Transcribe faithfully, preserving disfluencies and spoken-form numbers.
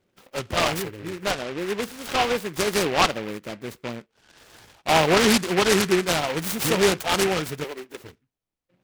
Uh, no, he, he, no, no. This is a conversation J J Watt of the week at this point. Uh, what did he? What did he do now? This is still here. Tommy Warner's a little different.